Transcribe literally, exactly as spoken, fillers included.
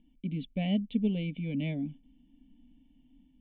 It is bad to believe you in error.